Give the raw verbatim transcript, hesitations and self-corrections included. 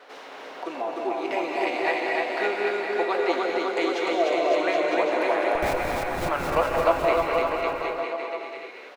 คุณหมอคุยได้ไงคือปกติไอ้ชั่วโมงเร่งด่วนมันลดลง